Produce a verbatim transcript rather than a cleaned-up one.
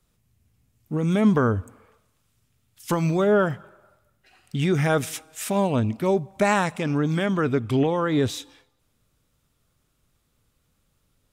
Remember from where you have fallen. Go back and remember the glorious